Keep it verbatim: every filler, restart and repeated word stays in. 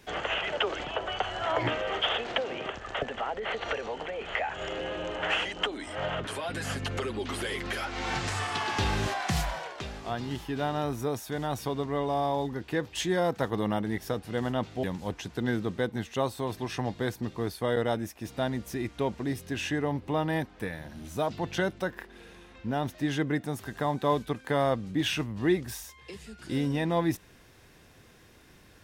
Hitový. Hitový dvadeset prvog veka. Hitovi dvadeset prvog veka. A njih je danas za sve nas odabrala Olga Kepčija, tako da u narednih sat vremena od četrnaest do petnaest časova slušamo pesme koje osvajaju radijske stanice i top liste širom planete. Za početak nam stiže britanska count autorka Bishop Briggs i njen novi